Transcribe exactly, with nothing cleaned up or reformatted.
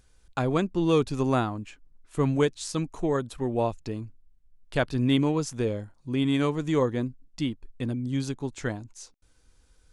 I went below to the lounge, from which some chords were wafting. Captain Nemo was there, leaning over the organ, deep in a musical trance.